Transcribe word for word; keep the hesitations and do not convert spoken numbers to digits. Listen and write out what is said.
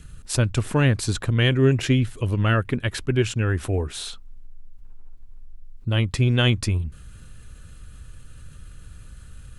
sent to France as Commander-in-Chief of American Expeditionary Force. nineteen nineteen.